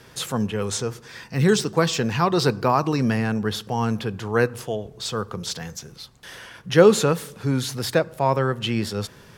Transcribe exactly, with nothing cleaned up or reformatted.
from Joseph. And here's the question: how does a godly man respond to dreadful circumstances? Joseph, who's the stepfather of Jesus,